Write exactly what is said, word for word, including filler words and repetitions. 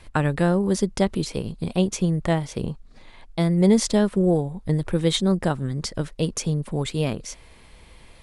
Arago was a deputy in eighteen thirty and Minister of War in the Provisional Government of eighteen forty-eight.